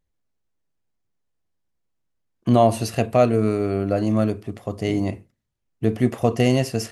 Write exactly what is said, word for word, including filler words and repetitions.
Non, ce serait pas le l'animal le plus protéiné. Le plus protéiné, ce serait